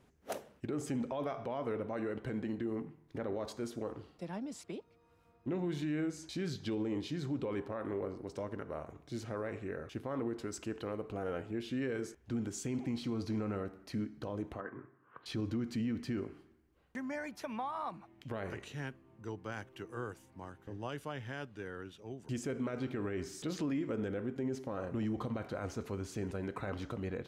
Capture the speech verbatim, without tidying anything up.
You don't seem all that bothered about your impending doom. You gotta watch this one. Did I misspeak? You know who she is? She's Jolene. She's who Dolly Parton was, was talking about. She's her right here. She found a way to escape to another planet, and here she is doing the same thing she was doing on Earth to Dolly Parton. She'll do it to you too. You're married to Mom. Right. I can't go back to Earth, Mark. The life I had there is over. He said magic erase. Just leave and then everything is fine. No, you will come back to answer for the sins and the crimes you committed.